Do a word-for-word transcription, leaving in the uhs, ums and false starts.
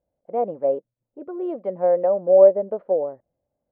At any rate, he believed in her no more than before.